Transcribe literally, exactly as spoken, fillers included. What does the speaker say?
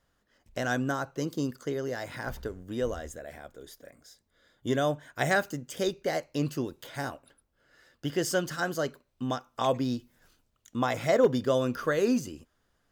and I'm not thinking clearly, I have to realize that I have those things. You know, I have to take that into account, because sometimes like my, I'll be, my head will be going crazy.